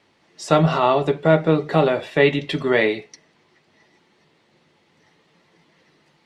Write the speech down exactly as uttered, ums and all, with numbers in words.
Somehow the purple colour faded to grey.